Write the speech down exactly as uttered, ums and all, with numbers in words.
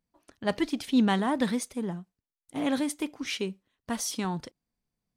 la petite fille malade restait là. Elle restait couchée, patiente.